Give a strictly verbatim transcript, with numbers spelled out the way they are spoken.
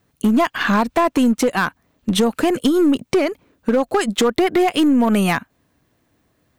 ᱤᱧᱟᱹᱜ ᱦᱟᱨᱛᱟ ᱛᱤᱧᱡᱟᱹᱜᱼᱟ ᱡᱚᱠᱷᱮᱱ ᱤᱧ ᱢᱤᱫᱴᱟᱝ ᱨᱚᱠᱚᱡ ᱡᱚᱴᱮᱫ ᱨᱮᱭᱟᱜ ᱤᱧ ᱢᱚᱱᱮᱭᱟ ᱾